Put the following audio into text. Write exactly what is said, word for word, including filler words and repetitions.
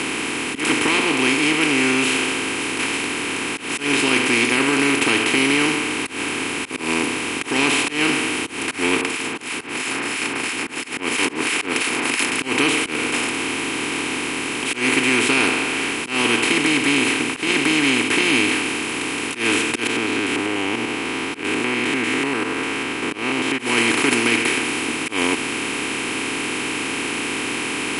You could probably even use things like the Evernew titanium uh, cross stand. Well, it, oh, I thought it would fit. Oh, it does fit. So you could use that. Now the T B B P is this is long. I don't see why you couldn't make uh,